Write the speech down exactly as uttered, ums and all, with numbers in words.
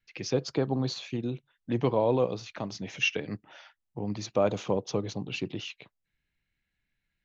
Die Gesetzgebung ist viel liberaler, also ich kann es nicht verstehen, warum diese beiden Fahrzeuge so unterschiedlich